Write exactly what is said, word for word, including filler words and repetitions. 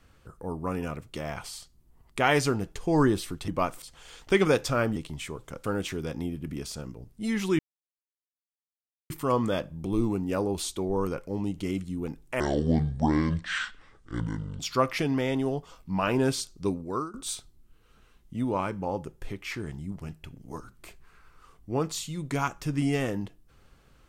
or running out of gas. Guys are notorious for T-bots. Think of that time taking shortcut furniture that needed to be assembled. Usually from that blue and yellow store that only gave you an Allen wrench and an instruction manual minus the words. You eyeballed the picture and you went to work. Once you got to the end,